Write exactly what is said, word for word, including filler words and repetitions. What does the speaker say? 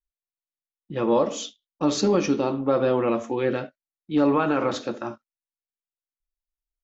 Llavors el seu ajudant va veure la foguera i el va anar a rescatar.